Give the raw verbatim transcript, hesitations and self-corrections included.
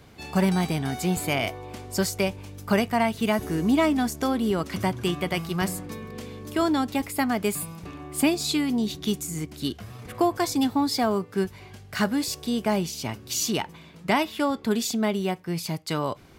これまでの人生、そしてこれから開く未来のストーリーを語っていただきます。今日のお客様です。先週に引き続き、福岡市に本社を置く株式会社キシア代表取締役社長